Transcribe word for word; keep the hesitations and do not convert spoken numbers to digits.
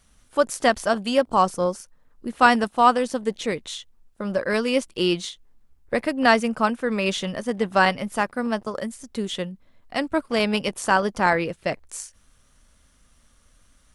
footsteps of the apostles, we find the fathers of the Church, from the earliest age, recognizing confirmation as a divine and sacramental institution and proclaiming its salutary effects.